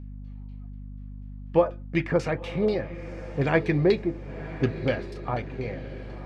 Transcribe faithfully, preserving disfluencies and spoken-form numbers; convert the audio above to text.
but because I can, and I can make it the best I can.